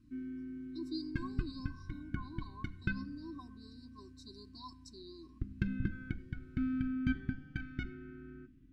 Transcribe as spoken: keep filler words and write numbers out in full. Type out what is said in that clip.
If you know your heart out, then I'll never be able to do that to you.